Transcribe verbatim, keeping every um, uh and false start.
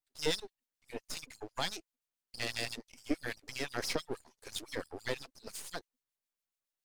in, you're going to take a right, and you're going to be in our showroom because we are right up in the front